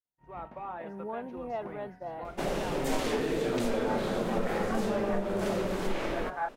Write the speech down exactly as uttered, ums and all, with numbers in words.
And one he had read that.